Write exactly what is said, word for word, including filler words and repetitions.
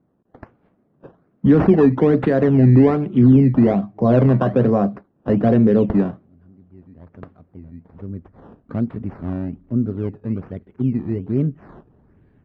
Josu Goikoetxearen munduan iluntzia, koaderno paper bat, aitaren berokia. Somit konnte die Frau unberührt, unbefleckt in die Höhe gehen.